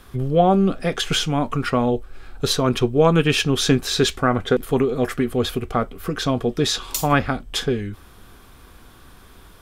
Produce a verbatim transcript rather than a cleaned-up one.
one extra smart control assigned to one additional synthesis parameter for the Ultrabeat voice for the pad. For example, this hi-hat two.